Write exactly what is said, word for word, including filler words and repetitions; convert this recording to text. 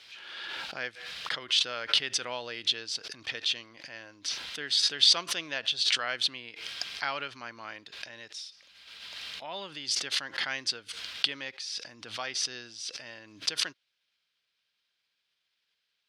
I've coached uh, kids at all ages in pitching, and there's there's something that just drives me out of my mind, and it's all of these different kinds of gimmicks and devices and different